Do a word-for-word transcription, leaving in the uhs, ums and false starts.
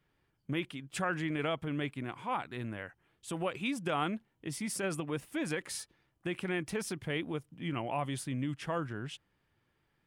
making charging it up and making it hot in there. So what he's done is he says that with physics, they can anticipate with, you know, obviously new chargers,